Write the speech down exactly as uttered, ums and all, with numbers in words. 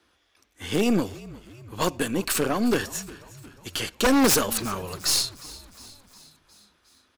Hemel, wat ben ik veranderd? Ik herken mezelf nauwelijks.